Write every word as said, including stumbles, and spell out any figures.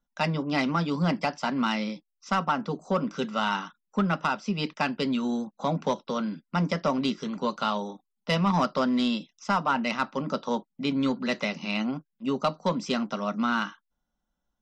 การยกย้ายมาอยู่เฮือนจัดสรรใหม่ชาวบ้านทุกคนคิดว่าคุณภาพชีวิตการเป็นอยู่ของพวกตนมันจะต้องดีขึ้นกว่าเก่าแต่มาฮอดตอนนี้ชาวบ้านได้รับผลกระทบดินยุบและแตกแหงอยู่กับความเสี่ยงตลอดมา